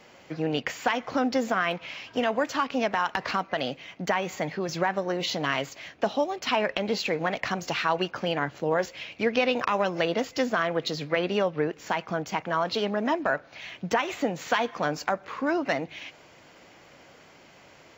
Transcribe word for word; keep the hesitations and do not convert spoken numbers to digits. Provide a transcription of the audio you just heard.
unique cyclone design. You know, we're talking about a company, Dyson, who has revolutionized the whole entire industry when it comes to how we clean our floors. You're getting our latest design, which is radial root cyclone technology. And remember, Dyson cyclones are proven